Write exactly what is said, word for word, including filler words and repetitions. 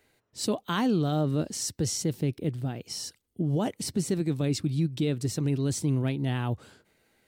So I love specific advice. What specific advice would you give to somebody listening right now